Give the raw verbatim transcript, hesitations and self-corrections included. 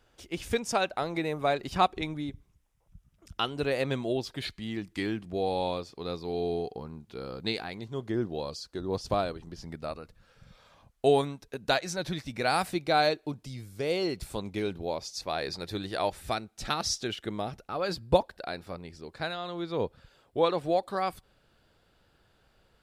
ich, ich finde es halt angenehm, weil ich habe irgendwie andere M M Os gespielt, Guild Wars oder so und, äh, nee, eigentlich nur Guild Wars. Guild Wars zwei habe ich ein bisschen gedaddelt. Und da ist natürlich die Grafik geil und die Welt von Guild Wars zwei ist natürlich auch fantastisch gemacht, aber es bockt einfach nicht so. Keine Ahnung wieso. World of Warcraft